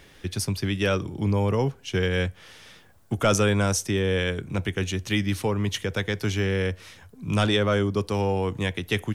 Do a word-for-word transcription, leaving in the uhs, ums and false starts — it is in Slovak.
Čo som si videl u Norov, že ukázali nás tie napríklad, že tri dé formičky a takéto, že nalievajú do toho nejaké tekutiny